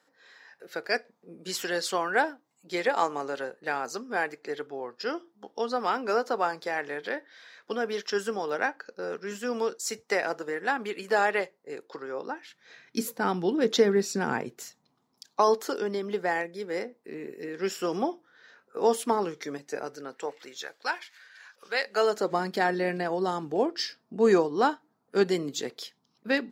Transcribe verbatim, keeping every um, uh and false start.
Fakat bir süre sonra geri almaları lazım verdikleri borcu. O zaman Galata bankerleri buna bir çözüm olarak Rüzûm-u Sitte adı verilen bir idare kuruyorlar. İstanbul ve çevresine ait altı önemli vergi ve rüsumu Osmanlı hükümeti adına toplayacaklar ve Galata bankerlerine olan borç bu yolla ödenecek. Ve